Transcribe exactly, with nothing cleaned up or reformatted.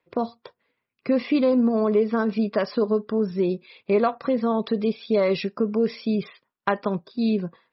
porte que Philémon les invite à se reposer et leur présente des sièges que Baucis, attentive,